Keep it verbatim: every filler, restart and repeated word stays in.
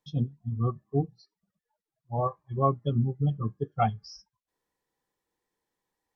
About groups or about the movement of the tribes.